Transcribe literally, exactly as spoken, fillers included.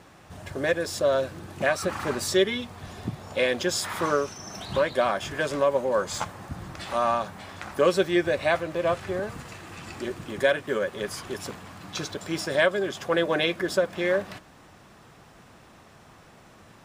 Tremendous uh, asset for the city, and just for, my gosh, who doesn't love a horse? Uh, those of you that haven't been up here, you, you got to do it. It's, it's a, just a piece of heaven. There's twenty-one acres up here.